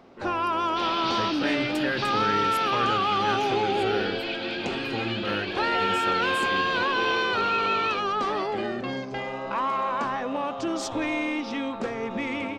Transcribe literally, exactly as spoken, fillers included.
The claimed territory is part of the Natural Reserve of Kronberg in southern Sweden. I want to squeeze you, baby.